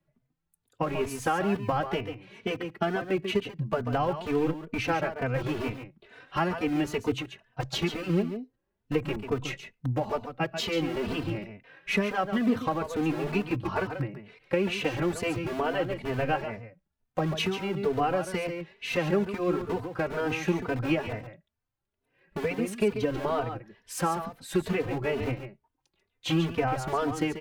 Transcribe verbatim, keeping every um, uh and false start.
और ये सारी बातें एक अनपेक्षित बदलाव की ओर इशारा कर रही हैं। हालांकि इनमें से कुछ अच्छे भी हैं, लेकिन कुछ बहुत अच्छे नहीं हैं। शायद आपने भी खबर सुनी होगी कि भारत में कई शहरों से हिमालय दिखने लगा है। पंछियों ने दोबारा से शहरों की ओर रुख करना शुरू कर दिया है। वेनिस के जलमार्ग साफ सुथरे हो गए हैं। चीन के आसमान से